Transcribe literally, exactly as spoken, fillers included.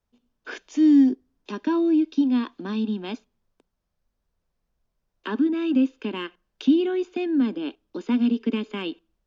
普通、高尾行きが参ります。危ないですから、黄色い線までお下がりください。